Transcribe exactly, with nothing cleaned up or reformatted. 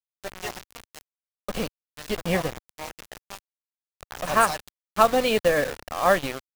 Okay, get near them. How, how many there are you?